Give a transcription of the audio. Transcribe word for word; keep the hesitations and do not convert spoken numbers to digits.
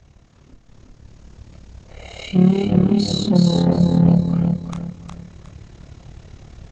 Фильм сорок.